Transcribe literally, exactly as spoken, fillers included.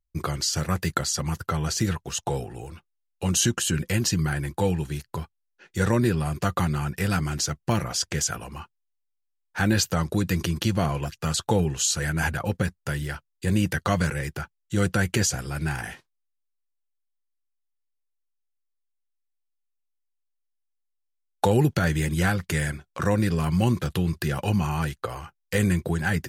kanssa ratikassa matkalla sirkuskouluun. On syksyn ensimmäinen kouluviikko ja Ronilla on takanaan elämänsä paras kesäloma. Hänestä on kuitenkin kiva olla taas koulussa ja nähdä opettajia ja niitä kavereita, joita ei kesällä näe. Koulupäivien jälkeen Ronilla on monta tuntia omaa aikaa, ennen kuin äiti